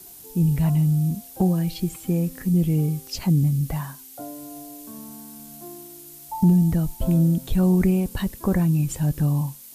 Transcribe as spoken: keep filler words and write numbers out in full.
인간은 오아시스의 그늘을 찾는다. 눈 덮인 겨울의 밭고랑에서도